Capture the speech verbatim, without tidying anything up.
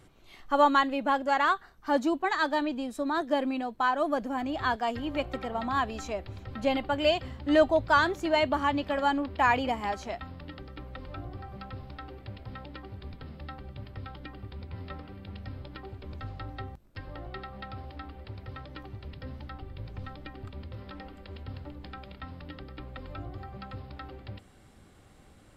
હવામાન વિભાગ દ્વારા હજુ પણ આગામી દિવસોમાં ગરમીનો પારો વધવાની આગાહી વ્યક્ત કરવામાં આવી છે, જેને પગલે લોકો કામ સિવાય બહાર નીકળવાનું ટાળી રહ્યા છે.